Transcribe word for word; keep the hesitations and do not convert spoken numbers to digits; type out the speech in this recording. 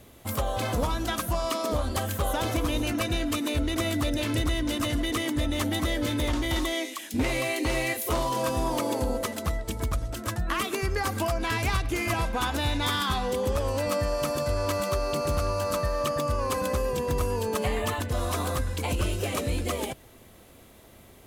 Wonderful, wonderful. Something mini, mini, mini, mini, mini, mini, mini, mini, mini, mini, mini, mini, meaningful. I give you a phone, I give you a phone now.